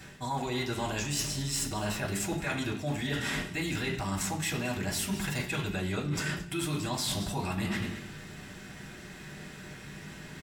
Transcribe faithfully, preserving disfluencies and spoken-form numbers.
Renvoyé devant la justice dans l'affaire des faux permis de conduire délivrés par un fonctionnaire de la sous-préfecture de Bayonne, deux audiences sont programmées.